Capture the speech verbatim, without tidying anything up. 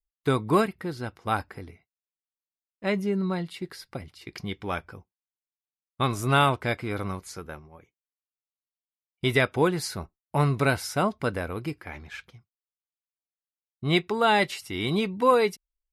то горько заплакали. Один мальчик с пальчик не плакал. Он знал, как вернуться домой. Идя по лесу, он бросал по дороге камешки. «Не плачьте и не бойтесь!»